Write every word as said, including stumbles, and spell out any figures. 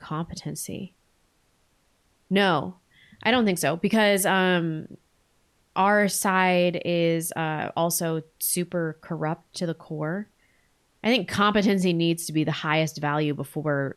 competency. No, I don't think so, because um, our side is uh, also super corrupt to the core. I think competency needs to be the highest value before